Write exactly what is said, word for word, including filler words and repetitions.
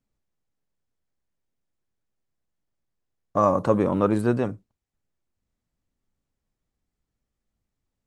Aa, tabii onları izledim.